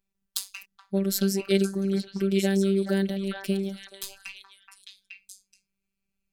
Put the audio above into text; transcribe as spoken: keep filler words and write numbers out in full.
olusozi erigumye luliraanye Uganda ne Kenya.